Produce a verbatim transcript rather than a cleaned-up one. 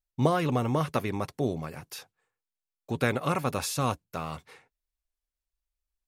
Maailman mahtavimmat puumajat. Kuten arvata saattaa,